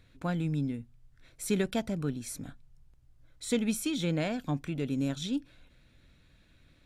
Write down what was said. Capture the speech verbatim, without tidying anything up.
point lumineux. C'est le catabolisme. Celui-ci génère, en plus de l'énergie,